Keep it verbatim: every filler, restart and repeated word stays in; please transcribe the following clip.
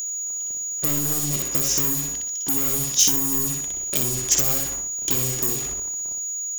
Ronald McPherson, Lon Chaney, and Clark Gable.